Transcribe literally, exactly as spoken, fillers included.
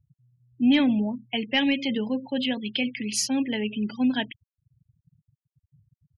Néanmoins, elle permettait de reproduire des calculs simples avec une grande rapidité.